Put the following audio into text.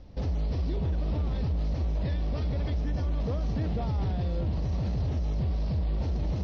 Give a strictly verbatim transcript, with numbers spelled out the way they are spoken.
You win for the line. And we're going to be sitting on the first five.